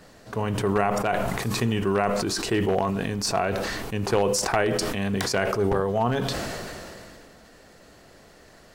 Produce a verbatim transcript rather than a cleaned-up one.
Going to wrap that, continue to wrap this cable on the inside until it's tight and exactly where I want it.